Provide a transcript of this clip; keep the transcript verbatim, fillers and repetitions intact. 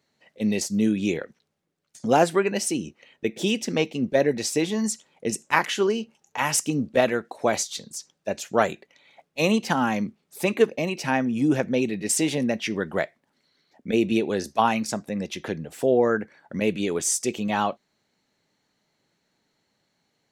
in this new year. Well, as we're going to see, the key to making better decisions is actually asking better questions. That's right. Anytime, think of any time you have made a decision that you regret. Maybe it was buying something that you couldn't afford, or maybe it was sticking out